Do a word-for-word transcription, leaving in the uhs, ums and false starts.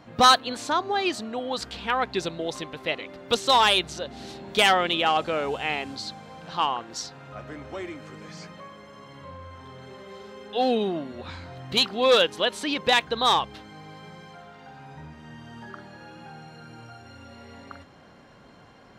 But in some ways, Gnor's characters are more sympathetic, besides Garen, Iago, and Hans. I've been waiting for this. Ooh, big words. Let's see you back them up.